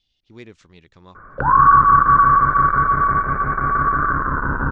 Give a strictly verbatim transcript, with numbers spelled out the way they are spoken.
He waited for me to come up.